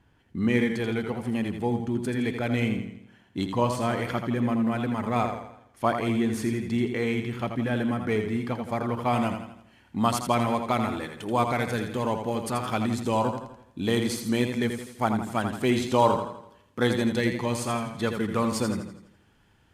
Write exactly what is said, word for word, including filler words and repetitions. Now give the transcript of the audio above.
meretele le go fenya di vote tse di lekaneng ikosa e gapile manno a le mararo fa A N C le D A di gapile le mabedi ka go farologana Masepala wa Kanaland wa akaretsa ditoropo tsa Galisdorp, Ladysmith le Van Van Veesdorp. President Ikosa Jeffrey Donson